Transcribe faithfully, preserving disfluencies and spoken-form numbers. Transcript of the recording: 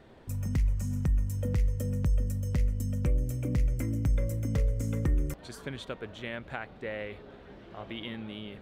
Just finished up a jam-packed day. I'll be in the